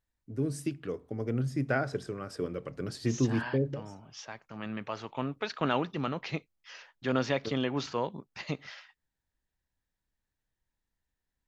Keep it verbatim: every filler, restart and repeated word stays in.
de un ciclo, como que no necesitaba hacerse una segunda parte. No sé si tú viste esas. Exacto, exacto. Me, me pasó con, pues, con la última, ¿no? Que yo no sé a quién le gustó.